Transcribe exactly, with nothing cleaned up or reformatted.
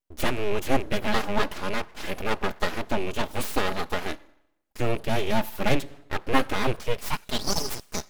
جب مجھے بگڑا ہوا کھانا پھینکنا پڑتا ہے تو مجھے غصہ آ جاتا ہے، کیونکہ یہ فرج اپنا کام ٹھیک سے